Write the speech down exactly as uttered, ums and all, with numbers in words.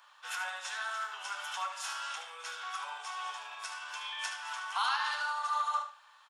Treasure worth much more than gold. I love